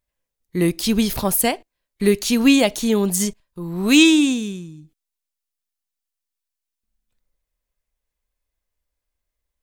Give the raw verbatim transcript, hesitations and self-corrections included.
Le kiwi français, le kiwi à qui on dit « oui ».